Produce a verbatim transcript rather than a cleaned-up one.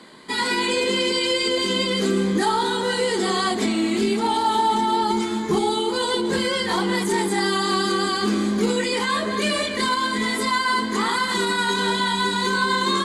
너무나 그리워 보고픈 엄마 찾아 우리 함께 떠나자. 아,